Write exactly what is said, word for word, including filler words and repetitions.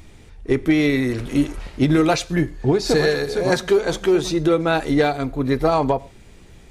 Et puis, il, il ne lâche plus. Oui, c'est vrai. Est-ce que, est-ce que si demain il y a un coup d'État, on va